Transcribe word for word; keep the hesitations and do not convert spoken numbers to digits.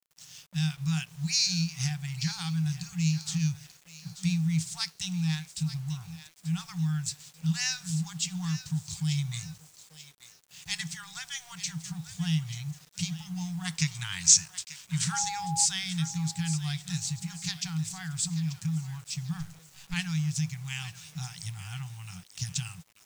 Uh, but we have a job and a duty to be reflecting that to the world. In other words, live what you are proclaiming. And if you're living what you're proclaiming, people will recognize it. You've heard the old saying, it goes kind of like this. If you catch on fire, somebody will come and watch you burn. I know you're thinking, well, uh, you know, I don't want to catch on